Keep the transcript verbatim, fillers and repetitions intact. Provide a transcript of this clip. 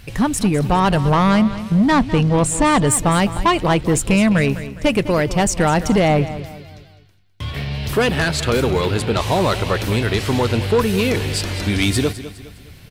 It comes to your bottom line, nothing will satisfy quite like this Camry. Take it for a test drive today. Fred Haas Toyota World has been a hallmark of our community for more than forty years. We're easy to